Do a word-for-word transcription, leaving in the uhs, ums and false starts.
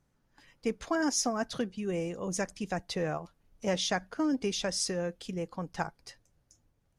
Des points sont attribués aux activateurs et à chacun des chasseurs qui les contactent.